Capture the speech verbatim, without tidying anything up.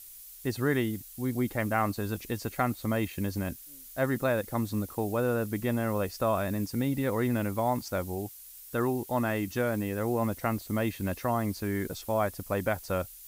it's really, we, we came down to, it's a, it's a transformation, isn't it? Every player that comes on the call, whether they're a beginner or they start at an intermediate or even an advanced level, they're all on a journey, they're all on a transformation. They're trying to aspire to play better